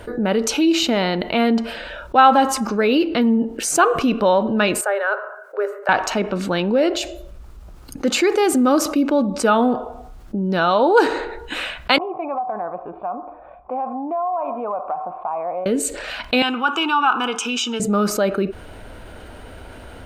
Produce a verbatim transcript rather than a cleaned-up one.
meditation. And while that's great, and some people might sign up with that type of language, the truth is most people don't know anything about their nervous system. They have no idea what breath of fire is. And what they know about meditation is most likely